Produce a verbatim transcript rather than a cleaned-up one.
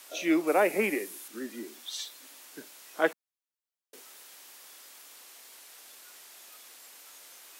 you, but I hated reviews. I